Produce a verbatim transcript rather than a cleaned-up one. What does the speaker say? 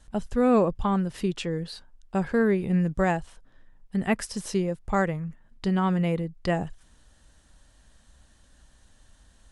A throw upon the features, a hurry in the breath, an ecstasy of parting, denominated death.